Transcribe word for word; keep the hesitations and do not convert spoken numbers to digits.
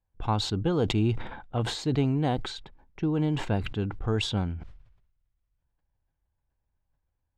possibility of sitting next to an infected person.